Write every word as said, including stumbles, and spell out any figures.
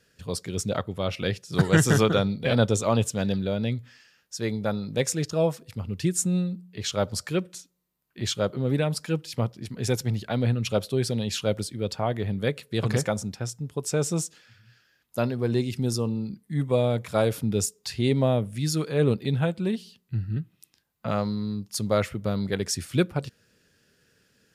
rausgerissen, der Akku war schlecht, so, weißt du, so, dann ändert das auch nichts mehr an dem Learning. Deswegen, dann wechsle ich drauf, ich mache Notizen, ich schreibe ein Skript, ich schreibe immer wieder am Skript, ich, mach, ich, ich setze mich nicht einmal hin und schreibe es durch, sondern ich schreibe das über Tage hinweg, während okay. des ganzen Testenprozesses. Dann überlege ich mir so ein übergreifendes Thema visuell und inhaltlich. Mhm. Ähm, zum Beispiel beim Galaxy Flip hatte ich